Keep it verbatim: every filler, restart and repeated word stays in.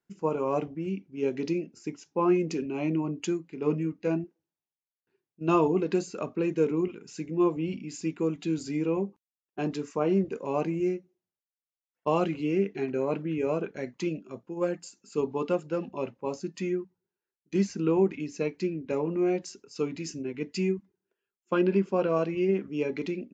For R B, we are getting six point nine one two kilonewton. Now let us apply the rule sigma V is equal to zero and to find R A. R A and R B are acting upwards, so both of them are positive. This load is acting downwards, so it is negative. Finally, for R A, we are getting